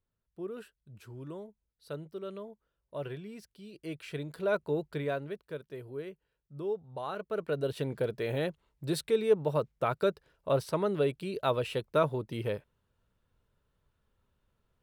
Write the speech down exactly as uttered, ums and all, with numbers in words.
पुरुष झूलों, संतुलनों और रिलीज़ की एक श्रृंखला को क्रियान्वित करते हुए दो बार पर प्रदर्शन करते हैं, जिसके लिए बहुत ताकत और समन्वय की आवश्यकता होती है।